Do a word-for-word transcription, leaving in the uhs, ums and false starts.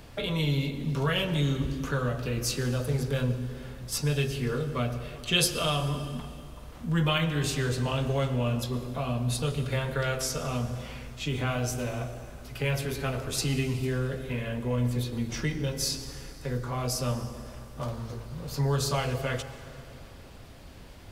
Any brand new prayer updates here? Nothing's been submitted here, but just um, reminders here, some ongoing ones with um, Snooki Pancratz. Um, she has that the cancer is kind of proceeding here and going through some new treatments that could cause some um, some worse side effects.